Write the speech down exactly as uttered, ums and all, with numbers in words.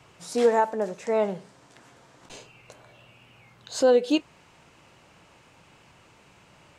See what happened to the tranny. So to keep